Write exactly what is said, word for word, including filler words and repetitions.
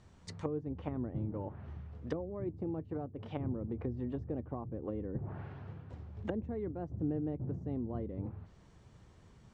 pose and camera angle. Don't worry too much about the camera because you're just going to crop it later. Then try your best to mimic the same lighting.